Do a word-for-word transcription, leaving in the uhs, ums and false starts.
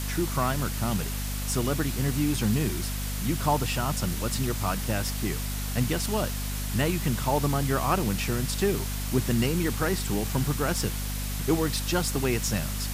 True crime or comedy, celebrity interviews or news, you call the shots on what's in your podcast queue. And guess what? Now you can call them on your auto insurance too with the Name Your Price tool from Progressive. It works just the way it sounds.